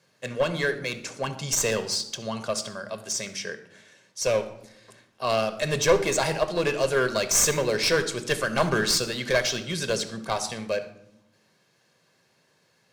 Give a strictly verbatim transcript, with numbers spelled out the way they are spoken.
In one year, it made twenty sales to one customer of the same shirt. So, uh, and the joke is I had uploaded other like similar shirts with different numbers so that you could actually use it as a group costume, but